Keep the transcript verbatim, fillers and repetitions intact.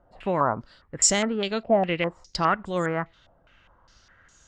Forum with San Diego candidates Todd Gloria